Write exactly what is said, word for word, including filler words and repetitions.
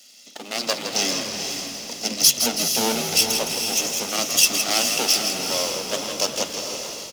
Commander degli speditori che si sono posizionati in alto sul